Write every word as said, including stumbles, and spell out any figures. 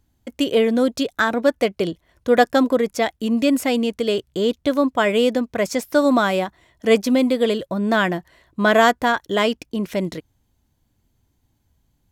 ആയിരത്തിഎഴുന്നൂറ്റിഅറുപത്തെട്ടിൽ തുടക്കം കുറിച്ച ഇന്ത്യൻ സൈന്യത്തിലെ ഏറ്റവും പഴയതും പ്രശസ്തവുമായ റെജിമെന്റുകളിൽ ഒന്നാണ് മറാത്ത ലൈറ്റ് ഇൻഫൻട്രി.